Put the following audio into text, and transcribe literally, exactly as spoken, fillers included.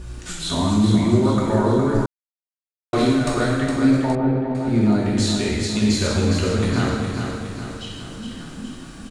It's on New York Harbor, practically United States in seven to the count.